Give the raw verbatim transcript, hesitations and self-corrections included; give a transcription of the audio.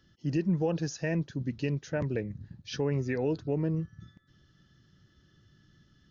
He didn't want his hand to begin trembling, showing the old woman